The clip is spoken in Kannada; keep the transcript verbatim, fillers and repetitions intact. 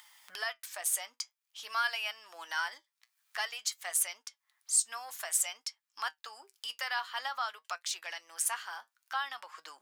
blood pheasant, Himalayan ಮೋನಾಲ್, kalij pheasant, snow pheasant ಮತ್ತು ಇತರ ಹಲವಾರು ಪಕ್ಷಿಗಳನ್ನು ಸಹ ಕಾಣಬಹುದು.